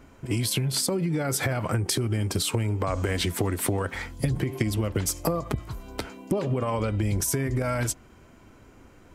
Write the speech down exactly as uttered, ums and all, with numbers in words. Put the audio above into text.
Eastern, so you guys have until then to swing by Banshee forty-four and pick these weapons up. But with all that being said, guys,